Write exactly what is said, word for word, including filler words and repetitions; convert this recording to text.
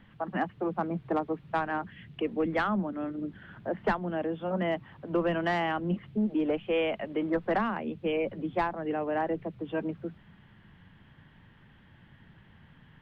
non è assolutamente la Toscana che vogliamo, non, siamo una regione dove non è ammissibile che degli operai che dichiarano di lavorare sette giorni su